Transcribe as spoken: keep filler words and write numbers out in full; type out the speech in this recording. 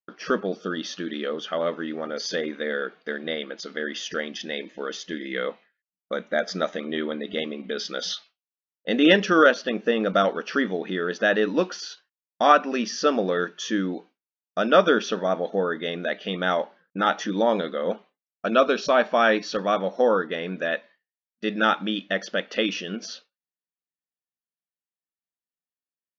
Triple Three Studios, however you want to say their their name. It's a very strange name for a studio, but that's nothing new in the gaming business. And the interesting thing about Retrieval here is that it looks oddly similar to another survival horror game that came out not too long ago, another sci-fi survival horror game that did not meet expectations.